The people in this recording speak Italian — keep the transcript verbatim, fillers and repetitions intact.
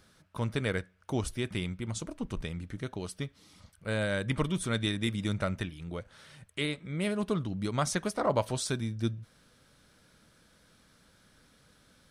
contenere costi e tempi, ma soprattutto tempi più che costi, eh, di produzione dei, dei video in tante lingue. E mi è venuto il dubbio, ma se questa roba fosse di, di